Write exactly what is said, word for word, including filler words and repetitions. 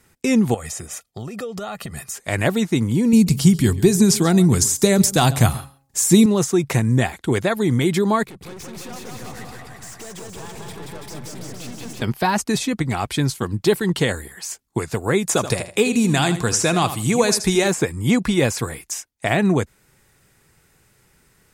Invoices, legal documents, and everything you need to keep your business running with Stamps dot com. Seamlessly connect with every major marketplace and shopping cart. Schedule package pickups and see the cheapest and fastest shipping options from different carriers, with rates up to eighty-nine percent off U S P S and U P S rates. And with